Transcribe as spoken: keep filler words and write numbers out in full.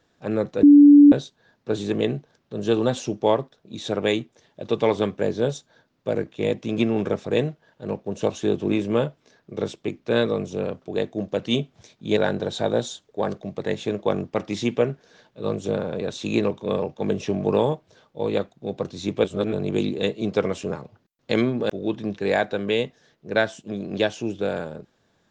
han anat precisament doncs, a donar suport i servei a totes les empreses perquè tinguin un referent en el Consorci de Turisme respecte doncs, a poder competir i anar endreçades quan competeixen, quan participen, doncs, ja sigui en el, el Convention Bureau o ja o participes a nivell eh, internacional. Hem pogut crear també llaços de,